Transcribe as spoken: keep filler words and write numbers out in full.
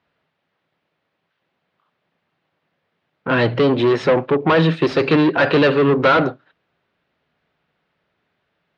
Ah, entendi. Isso é um pouco mais difícil. Aquele, aquele aveludado.